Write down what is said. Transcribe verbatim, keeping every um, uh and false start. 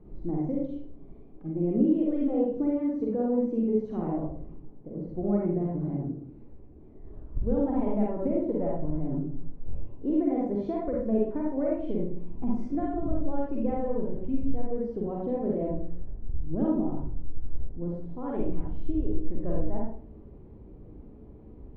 message, and they immediately made plans to go and see this child that was born in Bethlehem. Wilma had never been to Bethlehem. Even as the shepherds made preparation and snuggled the flock together with a few shepherds to watch over them, Wilma was plotting how she could go to Bethlehem.